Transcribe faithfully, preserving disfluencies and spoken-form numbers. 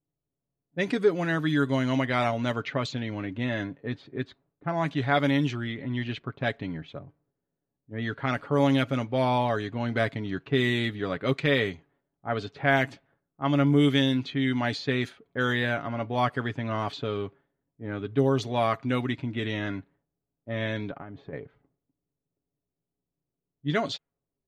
think of it whenever you're going, oh my God, I'll never trust anyone again. It's it's kind of like you have an injury and you're just protecting yourself. You know, you're kind of curling up in a ball, or you're going back into your cave. You're like, okay, I was attacked. I'm going to move into my safe area. I'm going to block everything off so, you know, the door's locked, nobody can get in, and I'm safe. You don't